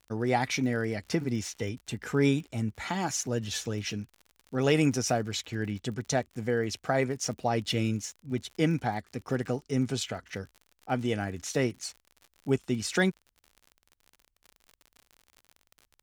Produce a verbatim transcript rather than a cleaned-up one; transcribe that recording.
a reactionary activity state, to create and pass legislation relating to cybersecurity to protect the various private supply chains which impact the critical infrastructure of the United States. With the strength